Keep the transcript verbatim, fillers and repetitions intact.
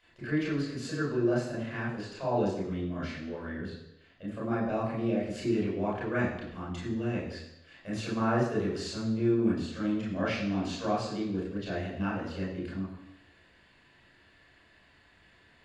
The creature was considerably less than half as tall as the green Martian warriors, and from my balcony I could see that it walked erect upon two legs, and surmised that it was some new and strange Martian monstrosity with which I had not as yet become